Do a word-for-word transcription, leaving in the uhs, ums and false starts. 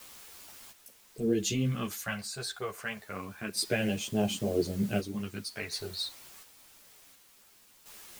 The regime of Francisco Franco had Spanish nationalism as one of its bases.